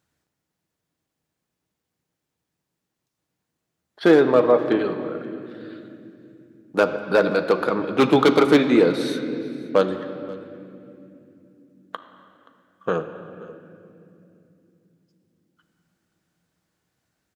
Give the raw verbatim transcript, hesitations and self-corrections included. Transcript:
Sí, es más rápido, güey. Dale, dale, me toca. ¿Tú, tú qué preferirías? Vale. Ah.